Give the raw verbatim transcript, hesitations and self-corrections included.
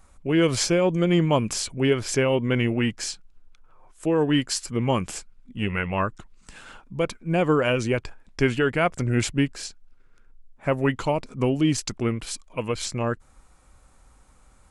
We have sailed many months, we have sailed many weeks. Four weeks to the month, you may mark. But never as yet, 'tis your captain who speaks, have we caught the least glimpse of a snark.